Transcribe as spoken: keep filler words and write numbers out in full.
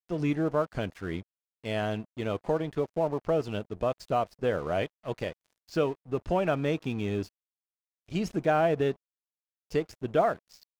the leader of our country. And, you know, according to a former president, the buck stops there, right? Okay. So the point I'm making is he's the guy that takes the darts.